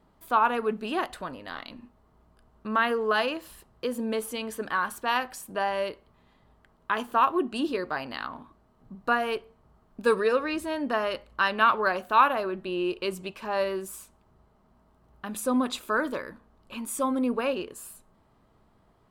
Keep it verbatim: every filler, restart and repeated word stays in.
thought I would be at twenty-nine. My life is missing some aspects that I thought would be here by now. But the real reason that I'm not where I thought I would be is because I'm so much further in so many ways.